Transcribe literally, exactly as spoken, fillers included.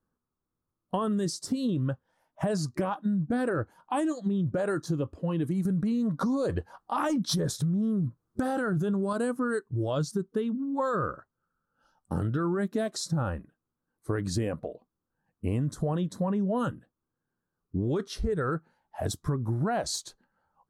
on this team has gotten better. I don't mean better to the point of even being good. I just mean better than whatever it was that they were under Rick Eckstein. For example, in twenty twenty-one, which hitter has progressed